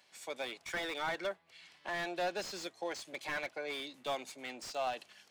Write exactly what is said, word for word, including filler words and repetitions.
for the trailing idler, and uh, this is of course mechanically done from inside.